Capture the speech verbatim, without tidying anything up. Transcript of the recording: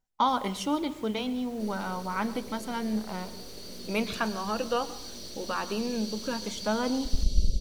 اه الشغل الفلاني و... وعندك مثلا آه، منحة النهاردة وبعدين بكرة هتشتغلي.